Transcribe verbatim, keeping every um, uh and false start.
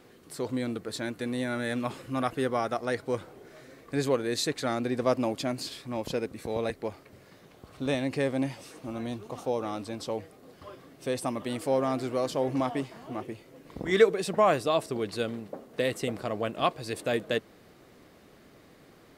It took me one hundred percent in the end. I'm not, not happy about that, like, but it is what it is. Six round, he'd have had no chance. You know, I've said it before, like, but learning curve in it, you know what I mean? Got four rounds in, so first time I've been four rounds as well, so I'm happy, I'm happy. Were you a little bit surprised afterwards? Um, their team kind of went up as if they... they